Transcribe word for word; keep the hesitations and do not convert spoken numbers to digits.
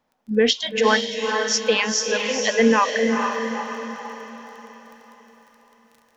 Mister George stands looking at the knocker.